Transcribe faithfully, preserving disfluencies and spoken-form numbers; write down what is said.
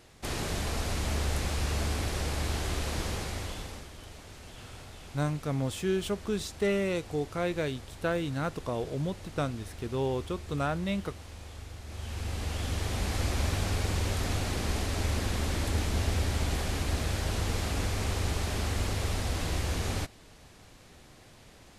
なんかもう就職してこう海外行きたいなとか思ってたんですけど、ちょっと何年か